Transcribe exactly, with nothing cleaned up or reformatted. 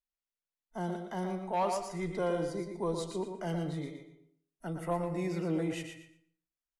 and n cos theta is equals to mg, and from these relations